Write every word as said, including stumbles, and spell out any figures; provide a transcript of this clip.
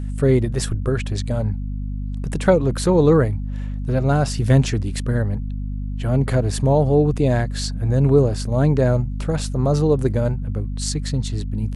afraid that this would burst his gun. But the trout looked so alluring that at last he ventured the experiment. John cut a small hole with the axe, and then Willis, lying down, thrust the muzzle of the gun about six inches beneath